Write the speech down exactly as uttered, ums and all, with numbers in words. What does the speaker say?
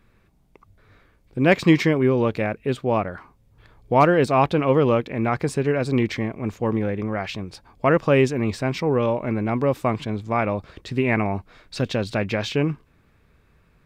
The next nutrient we will look at is water. Water is often overlooked and not considered as a nutrient when formulating rations. Water plays an essential role in a number of functions vital to the animal, such as digestion,